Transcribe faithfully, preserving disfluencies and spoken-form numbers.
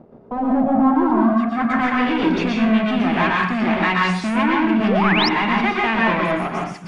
مطالعه چگونگی رفتار اجسام به نیروی حرکت در بازپاست